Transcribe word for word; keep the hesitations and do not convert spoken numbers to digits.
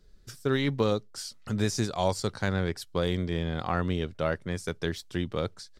three books. This is also kind of explained in Army of Darkness that there's three books.